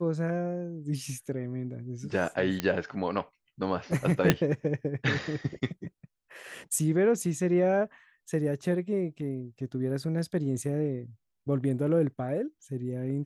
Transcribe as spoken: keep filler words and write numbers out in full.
cosa ish, tremenda. Eso Ya, es- ahí es- ya es como, no, no más, hasta ahí. Sí, pero sí sería, sería chévere que, que, que tuvieras una experiencia de, volviendo a lo del pádel, sería